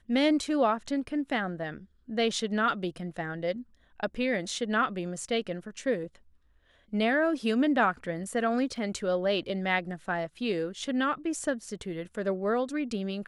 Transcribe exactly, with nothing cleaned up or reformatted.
Men too often confound them. They should not be confounded. Appearance should not be mistaken for truth. Narrow human doctrines that only tend to elate and magnify a few should not be substituted for the world-redeeming